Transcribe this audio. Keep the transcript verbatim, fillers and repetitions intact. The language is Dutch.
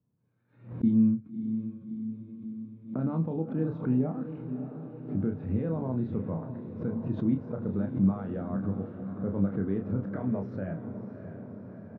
In een aantal optredens per jaar gebeurt helemaal niet zo vaak. Het is zoiets dat je blijft najagen of waarvan dat je weet, het kan dat zijn.